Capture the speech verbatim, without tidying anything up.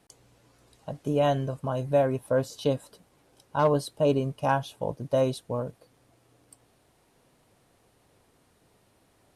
At the end of my very first shift, I was paid in cash for the day's work.